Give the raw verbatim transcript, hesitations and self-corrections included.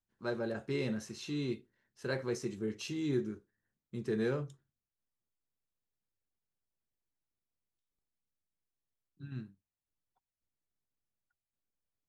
Vai valer a pena assistir? Será que vai ser divertido? Entendeu? Hum.